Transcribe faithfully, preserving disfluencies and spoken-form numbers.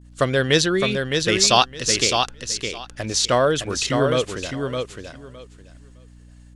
From their misery, From their misery they sought escape, they sought escape, and the stars and were, the stars too, remote were too remote for them.